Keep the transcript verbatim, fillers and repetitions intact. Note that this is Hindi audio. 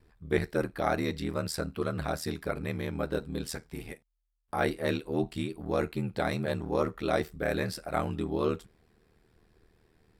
बेहतर कार्य जीवन संतुलन हासिल करने में मदद मिल सकती है। आई एल ओ की working time and work life balance around the world